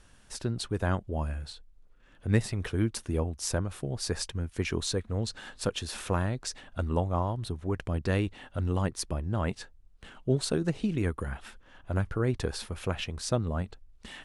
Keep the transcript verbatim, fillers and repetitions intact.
distance without wires. And this includes the old semaphore system of visual signals such as flags and long arms of wood by day and lights by night, also the heliograph, an apparatus for flashing sunlight,